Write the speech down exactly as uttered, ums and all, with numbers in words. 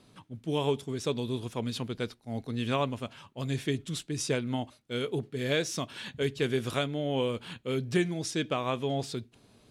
On pourra retrouver ça dans d'autres formations, peut-être qu'on, qu'on y viendra, mais enfin, en effet, tout spécialement euh, au P S, euh, qui avait vraiment euh, euh, dénoncé par avance